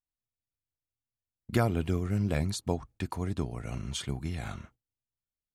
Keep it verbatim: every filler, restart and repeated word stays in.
Gallerdörren längst bort i korridoren slog igen.